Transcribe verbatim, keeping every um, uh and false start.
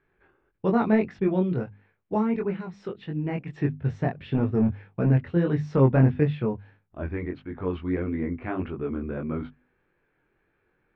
Well, that makes me wonder, why do we have such a negative perception of them when they're clearly so beneficial? I think it's because we only encounter them in their most